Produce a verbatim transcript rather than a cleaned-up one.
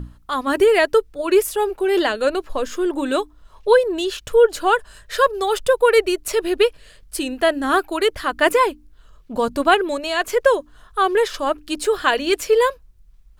আমাদের এত পরিশ্রম করে লাগানো ফসলগুলো ওই নিষ্ঠুর ঝড় সব নষ্ট করে দিচ্ছে ভেবে চিন্তা না করে থাকা যায়? গতবার মনে আছে তো আমরা সবকিছু হারিয়েছিলাম?